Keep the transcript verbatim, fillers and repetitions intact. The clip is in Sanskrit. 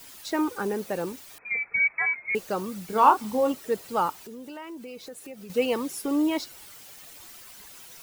क्षम् अनन्तरम् एकं ड्राप् गोल् कृत्वा इङ्ग्लेण्ड् देशस्य विजयं सुन्यश्च